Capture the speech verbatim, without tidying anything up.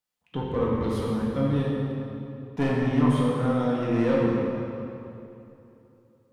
Tú, para lo personal también tenía, o sea, una idea, bueno,